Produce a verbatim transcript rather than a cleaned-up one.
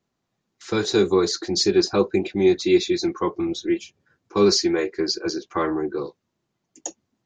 PhotoVoice considers helping community issues and problems reach policymakers as its primary goal.